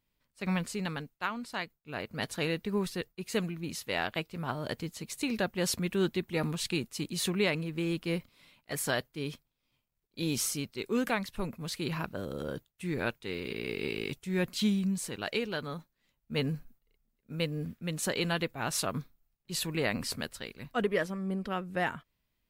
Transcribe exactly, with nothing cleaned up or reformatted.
Så kan man sige, når man downcycler et materiale, det kunne eksempelvis være rigtig meget af det tekstil, der bliver smidt ud. Det bliver måske til isolering i vægge, altså at det i sit udgangspunkt måske har været dyrt, øh, dyre jeans eller et eller andet, men, men, men så ender det bare som isoleringsmateriale. Og det bliver altså mindre værd.